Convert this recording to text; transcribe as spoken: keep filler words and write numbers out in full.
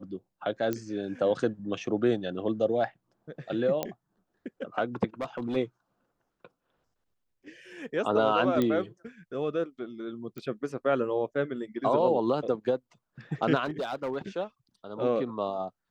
برضه حضرتك عايز انت واخد مشروبين يعني هولدر واحد. قال لي اه. طب حضرتك بتكبحهم ليه؟ يا اسطى انا هو عندي فاهم، هو ده المتشبثه فعلا، هو فاهم الانجليزي اه غلط. والله ده بجد. انا عندي عاده وحشه، انا ممكن ما